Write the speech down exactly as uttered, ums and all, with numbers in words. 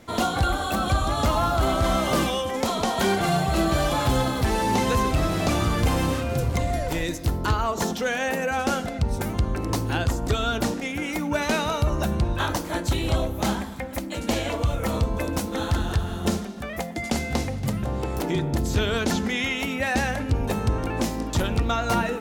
Touch me and turn my life